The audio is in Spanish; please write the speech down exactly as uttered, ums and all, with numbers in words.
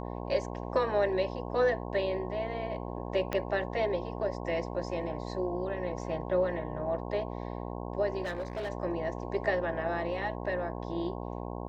Es que como en México depende de, de qué parte de México estés, pues si en el sur, en el centro o en el norte, pues digamos que las comidas típicas van a variar, pero aquí